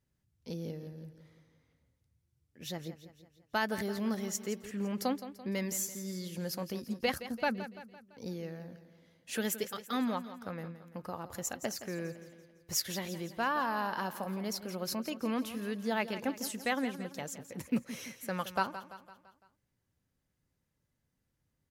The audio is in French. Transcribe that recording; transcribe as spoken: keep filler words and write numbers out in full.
Et euh, j'avais pas de raison de rester plus longtemps, même si je me sentais hyper coupable. Et euh, je suis restée un, un mois quand même, encore après ça, parce que, parce que j'arrivais pas à, à formuler ce que je ressentais. Comment tu veux dire à quelqu'un, t'es super, mais je me casse, en fait. Ça marche pas.